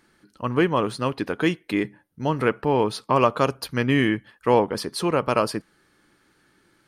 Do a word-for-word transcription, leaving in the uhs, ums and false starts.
On võimalus nautida kõiki Mon Repos à la carte menüü roogasid, suurepäraseid